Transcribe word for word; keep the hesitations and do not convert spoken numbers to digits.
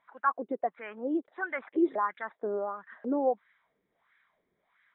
discuta cu cetățenii, sunt deschis la această nouă